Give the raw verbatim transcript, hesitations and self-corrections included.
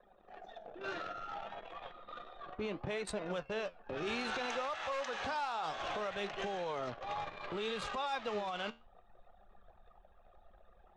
Being patient with it. He's going to go up over top for a big four. Lead is five to one.